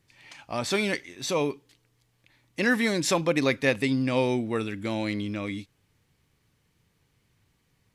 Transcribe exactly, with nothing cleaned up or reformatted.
Uh, so, you know, so interviewing somebody like that, they know where they're going, you know, you,